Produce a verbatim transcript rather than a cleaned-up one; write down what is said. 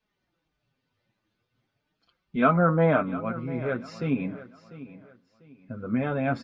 younger man what he had seen, and the man asked